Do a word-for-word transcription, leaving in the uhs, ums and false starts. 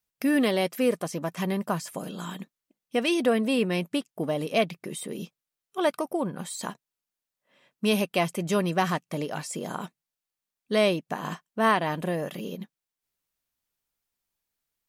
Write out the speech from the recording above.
Kyyneleet virtasivat hänen kasvoillaan. Ja vihdoin viimein pikkuveli Ed kysyi, oletko kunnossa? Miehekkäästi Johnny vähätteli asiaa. Leipää, väärään rööriin.